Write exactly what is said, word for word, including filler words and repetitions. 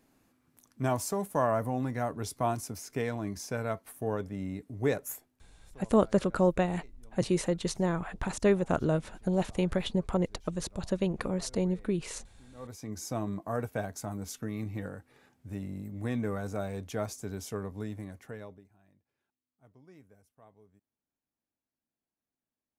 Now, so far, I've only got responsive scaling set up for the width. I thought little Colbert, as you said just now, had passed over that love and left the impression upon it of a spot of ink or a stain of grease. Noticing some artifacts on the screen here. The window, as I adjust it, is sort of leaving a trail behind. I believe that's probably